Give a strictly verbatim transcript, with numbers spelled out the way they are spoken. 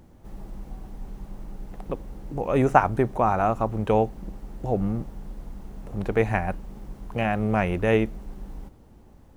ผมอายุสามสิบกว่าแล้วครับคุณโจ๊กผมผมจะไปหางานใหม่ได้